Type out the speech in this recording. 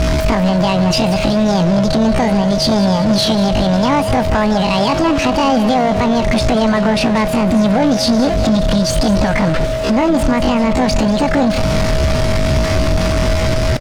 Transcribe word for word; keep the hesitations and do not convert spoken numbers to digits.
Ставлен диагноз шизофрения, медикаментозное лечение еще не применялось, то вполне вероятно, хотя и сделаю пометку, что я могу ошибаться, его лечили электрическим током. Но несмотря на то, что никакой